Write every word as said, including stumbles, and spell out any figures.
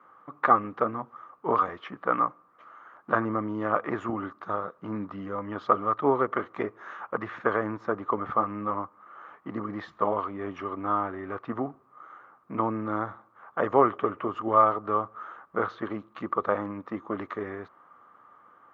cantano o recitano. L'anima mia esulta in Dio, mio Salvatore, perché a differenza di come fanno i libri di storia, i giornali, la tivù, non hai volto il tuo sguardo verso i ricchi, i potenti, quelli che